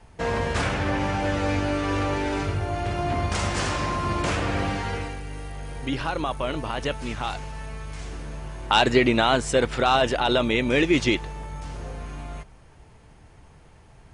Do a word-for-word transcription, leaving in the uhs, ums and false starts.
બિહારમાં પણ ભાજપની હાર. આરજેડીના સરફરાજ આલમે મેળવી જીત.